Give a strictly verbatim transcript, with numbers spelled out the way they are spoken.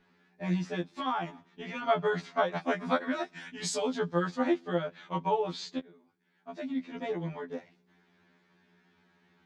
And he said, fine, you can have my birthright. I'm like, what, really? You sold your birthright for a, a bowl of stew? I'm thinking you could have made it one more day.